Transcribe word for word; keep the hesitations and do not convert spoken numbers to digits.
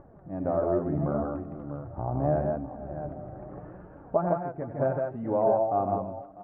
and our Redeemer. Amen. Well, I have to confess to you all, um,